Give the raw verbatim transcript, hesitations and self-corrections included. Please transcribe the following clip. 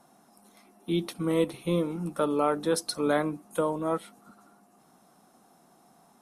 It made him the largest landowner.